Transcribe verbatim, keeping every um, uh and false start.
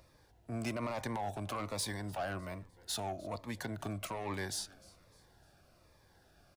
hindi naman natin makokontrol kasi yung environment. So what we can control is